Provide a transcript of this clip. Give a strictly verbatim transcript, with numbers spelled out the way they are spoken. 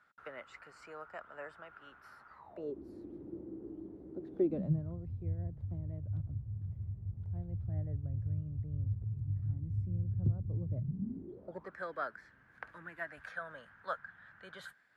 Finish, because see, look at, there's my beets. Beets. Looks pretty good. And then over here I planted, um, finally planted my green beans, but you can kind of see them come up. But look at, look at the pill bugs. Oh my God, they kill me. Look, they just